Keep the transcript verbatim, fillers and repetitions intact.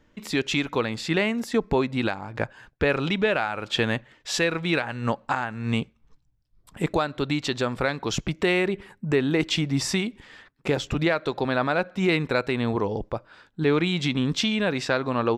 L'inizio circola in silenzio, poi dilaga. Per liberarcene serviranno anni. È quanto dice Gianfranco Spiteri dell'E C D C, che ha studiato come la malattia è entrata in Europa. Le origini in Cina risalgono all'autunno